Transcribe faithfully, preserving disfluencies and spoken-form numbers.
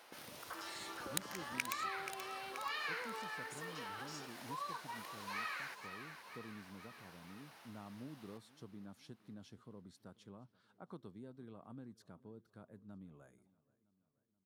Vesmír vymysliteľný. Vedci sa premeniť hromady nespochybniteľných faktov, ktorými sme zakladaní, na múdrosť, čo by na všetky naše choroby stačila, ako to vyjadrila americká poetka Edna Milley.